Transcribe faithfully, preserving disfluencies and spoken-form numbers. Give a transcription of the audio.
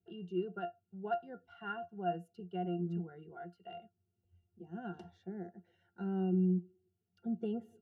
you do, but what your path was to getting mm-hmm. to where you are today. Yeah, sure. Um, and thanks